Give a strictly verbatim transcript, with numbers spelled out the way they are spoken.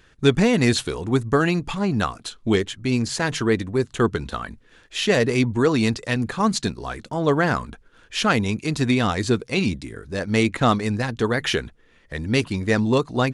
The pan is filled with burning pine knots, which, being saturated with turpentine, shed a brilliant and constant light all around, shining into the eyes of any deer that may come in that direction, and making them look like